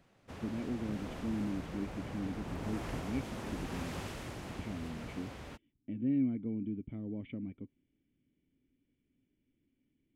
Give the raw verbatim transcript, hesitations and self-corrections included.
So that was all just fun last week. We're trying to get the host connected to the damn power washer. And then when I go and do the power washer, I'm like, okay.